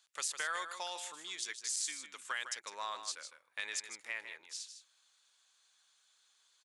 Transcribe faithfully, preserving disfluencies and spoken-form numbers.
Prospero calls for music to soothe the frantic Alonso and his companions.